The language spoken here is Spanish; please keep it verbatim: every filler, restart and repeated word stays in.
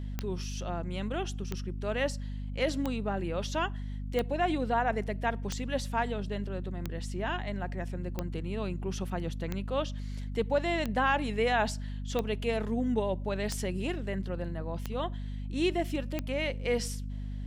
tus uh, miembros, tus suscriptores, es muy valiosa. Te puede ayudar a detectar posibles fallos dentro de tu membresía en la creación de contenido o incluso fallos técnicos. Te puede dar ideas sobre qué rumbo puedes seguir dentro del negocio y decirte que es